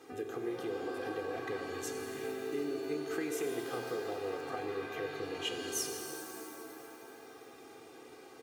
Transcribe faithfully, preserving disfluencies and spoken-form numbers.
the curriculum of EndoEcho is in increasing the comfort level of primary care clinicians.